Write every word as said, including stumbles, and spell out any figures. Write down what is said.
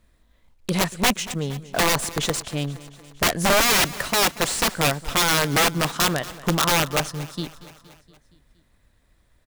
It hath reached me, O auspicious king, that Zayed called for succor upon our Lord Mohammed, whom Allah bless and keep.